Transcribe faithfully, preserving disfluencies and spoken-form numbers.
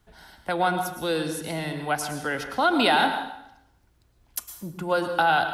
that once was in Western British Columbia was uh,